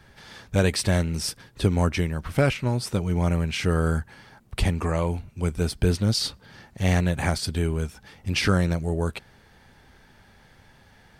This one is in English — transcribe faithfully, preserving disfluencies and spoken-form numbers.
That extends to more junior professionals that we want to ensure can grow with this business. And it has to do with ensuring that we're working